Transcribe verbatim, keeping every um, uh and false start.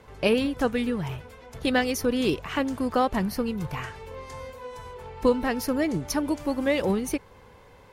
에이더블유알 희망의 소리 한국어 방송입니다. 본 방송은 천국복음을 온 세계